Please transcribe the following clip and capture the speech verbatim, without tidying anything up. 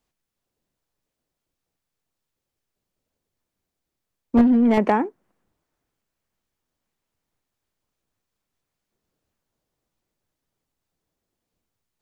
Hı hı, neden?